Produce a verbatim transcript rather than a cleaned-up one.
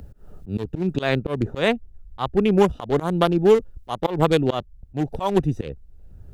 নতুন ক্লায়েণ্টৰ বিষয়ে আপুনি মোৰ সাৱধানবাণীবোৰ পাতলভাৱে লোৱাত মোৰ খং উঠিছে।